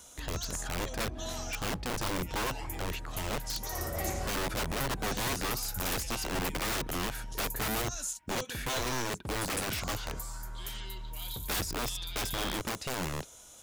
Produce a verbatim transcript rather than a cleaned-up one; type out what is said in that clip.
Krebs erkrankt hat, schreibt in seinem Buch Durchkreuzt: Im Verbund mit Jesus heißt es im Hebräerbrief, er könne mitfühlen mit unserer Schwäche. Das ist, was man importieren